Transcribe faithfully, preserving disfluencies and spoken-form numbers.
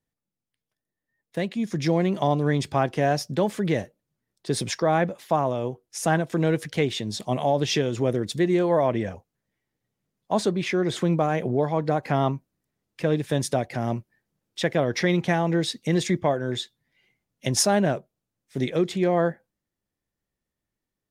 Thank you for joining On the Range podcast. Don't forget to subscribe, follow, sign up for notifications on all the shows, whether it's video or audio. Also, be sure to swing by warhog dot com, kelly defense dot com, check out our training calendars, industry partners, and sign up for the O T R